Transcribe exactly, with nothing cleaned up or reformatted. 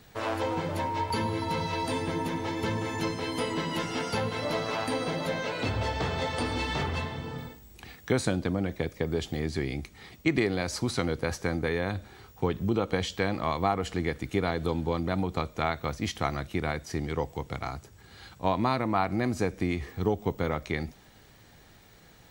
Köszöntöm Önöket, kedves nézőink! Idén lesz huszonöt esztendeje, hogy Budapesten a Városligeti Királydombon bemutatták az István a király című rockoperát. A mára már nemzeti rockoperaként